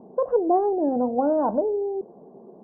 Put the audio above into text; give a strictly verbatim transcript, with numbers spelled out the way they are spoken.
ก็ทำได้นะน้องว่าไม่